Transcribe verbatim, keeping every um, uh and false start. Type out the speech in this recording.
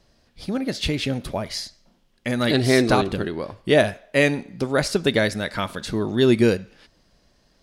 He went against Chase Young twice. And like and handled him pretty well. Yeah. And the rest of the guys in that conference who are really good,